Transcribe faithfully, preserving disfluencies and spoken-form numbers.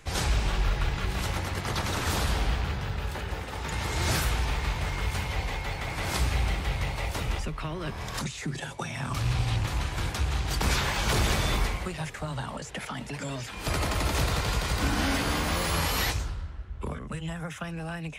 So call it. Shoot that way out. We have twelve hours to find the girls. Or we never find the line again.